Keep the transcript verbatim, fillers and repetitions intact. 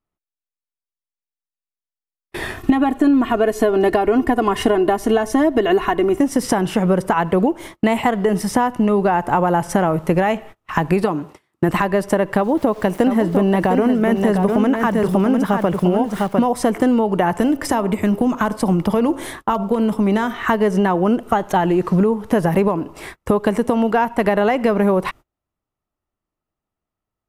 نبرتن محبرسب نقارون كتما شرن داس اللاسة بالعلحادميتن سسان شحبر تعدقو نايحرد انسسات نوغات أولا سراوي تقراي حقيزهم نتحاجز تركبو توكلتن حزب النقارون من حزبكم من عدلكم زخافلكم موصلتن موجداتن كساب دحنكم عرضكم تخلو أبغون نخمينا حاجز ناون قاتالي يقبلو تزاريبهم توكلت توموجات تجارلاي قبره